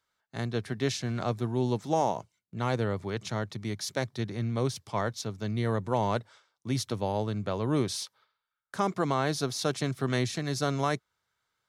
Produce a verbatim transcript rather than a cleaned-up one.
and a tradition of the rule of law, neither of which are to be expected in most parts of the near abroad, least of all in Belarus. Compromise of such information is unlikely.